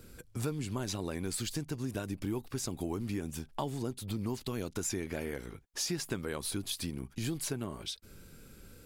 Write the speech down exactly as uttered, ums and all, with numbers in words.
Vamos mais além na sustentabilidade e preocupação com o ambiente ao volante do novo Toyota C H R. Se esse também é o seu destino, junte-se a nós.